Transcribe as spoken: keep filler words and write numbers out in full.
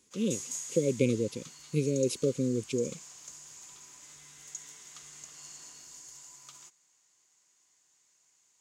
Oh, cried Benedetto, his eyes sparkling with joy.